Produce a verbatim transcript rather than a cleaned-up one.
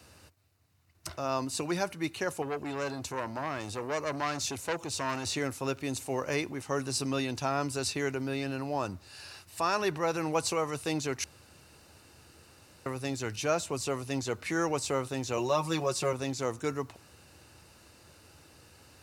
Um, so we have to be careful what we let into our minds, or what our minds should focus on is here in Philippians four eight. We've heard this a million times. Let's hear it a million and one. Finally, brethren, whatsoever things are true, whatsoever things are just, whatsoever things are pure, whatsoever things are lovely, whatsoever things are of good report,